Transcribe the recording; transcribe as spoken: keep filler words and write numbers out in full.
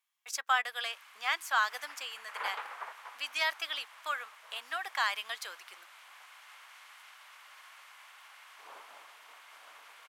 കാഴ്ചപ്പാടുകളെ ഞാൻ സ്വാഗതം ചെയ്യുന്നതിനാൽ വിദ്യാർത്ഥികൾ ഇപ്പോഴും എന്നോട് കാര്യങ്ങൾ ചോദിക്കുന്നു.